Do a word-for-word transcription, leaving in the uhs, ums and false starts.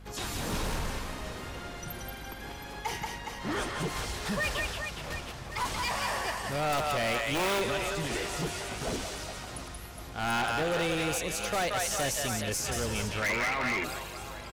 Okay, you... Let's do this. Uh, abilities... Let's try assessing this Cerulean Drain.